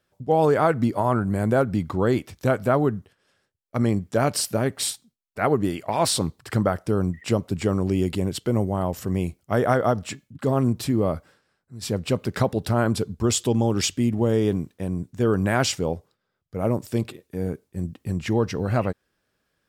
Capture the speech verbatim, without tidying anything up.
Wally, I'd be honored, man. That'd be great. That that would, I mean, that's that's that would be awesome to come back there and jump the General Lee again. It's been a while for me. I, I I've j- gone to uh, let me see, I've jumped a couple times at Bristol Motor Speedway and and there in Nashville, but I don't think uh, in in Georgia, or have I?